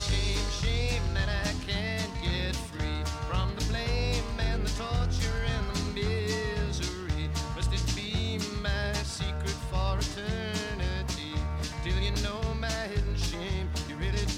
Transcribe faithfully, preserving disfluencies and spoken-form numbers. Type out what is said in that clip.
Shame, shame that I can't get free from the blame and the torture and the misery. Must it be my secret for eternity? Till you know my hidden shame, you really